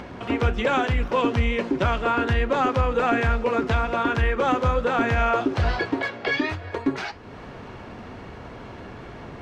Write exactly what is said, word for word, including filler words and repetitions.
دیوەتیاری خۆمی تاغانەی بابە و دایان گوڵە تاغانەی بابە و دایە